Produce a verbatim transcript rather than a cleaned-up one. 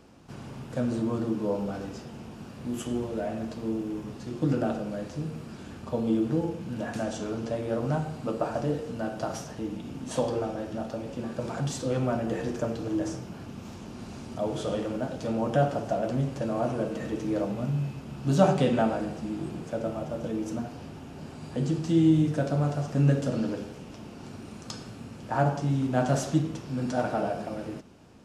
ከም ዝበሉ ብኦም ማለት ውፁ አይነቱ ኩሉ ናቶም ማለት ከም ይብሉ ንሕና ሽዑ እንታይ ገርምና በባሓደ ናብ ታክሲ ይሰቕሉና ማለት ናብታ መኪና ከም ሓድሽ ጠውዮማ ንድሕሪት ከም ትምለስ أو سؤال منا تمودا فتقدمي تنوار للدحريت يرمون بزح كنا مالتي كتمات تريزنا عجبتي كتمات كنا ترنبل عرتي ناتا سبيد من تارك على كمالي